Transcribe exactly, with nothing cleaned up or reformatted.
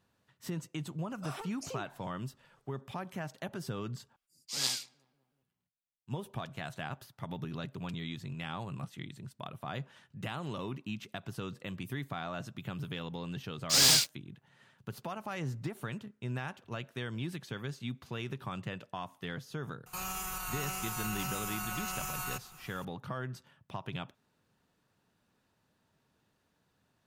since it's one of the few platforms where podcast episodes, most podcast apps, probably like the one you're using now, unless you're using Spotify, download each episode's M P three file as it becomes available in the show's R S S feed. But Spotify is different in that, like their music service, you play the content off their server. This gives them the ability to do stuff like this. Shareable cards popping up